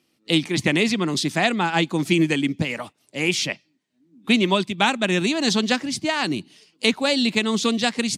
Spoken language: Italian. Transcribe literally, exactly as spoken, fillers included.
E il cristianesimo non si ferma ai confini dell'impero, esce. Quindi molti barbari arrivano e sono già cristiani, e quelli che non sono già cristiani